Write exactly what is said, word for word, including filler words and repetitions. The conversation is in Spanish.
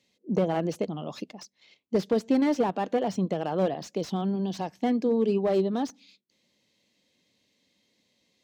de grandes tecnológicas. Después tienes la parte de las integradoras, que son unos Accenture, E Y y demás,